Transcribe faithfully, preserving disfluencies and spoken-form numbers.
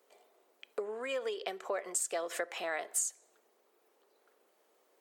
really important skill for parents.